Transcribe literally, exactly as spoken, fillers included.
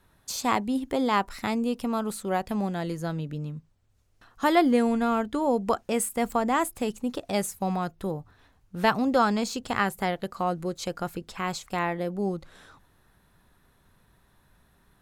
شبیه به لبخندیه که ما رو صورت مونالیزا میبینیم. حالا لئوناردو با استفاده از تکنیک اسفوماتو و اون دانشی که از طریق کالبد شکافی کشف کرده بود،